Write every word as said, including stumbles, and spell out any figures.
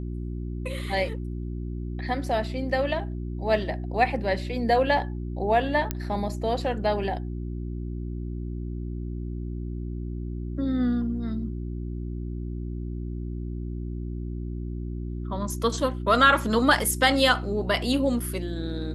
طيب، خمسة وعشرين دولة ولا واحد وعشرين دولة ولا خمستاشر دولة؟ مم. خمستاشر، وانا اعرف ان هما اسبانيا وباقيهم في ال...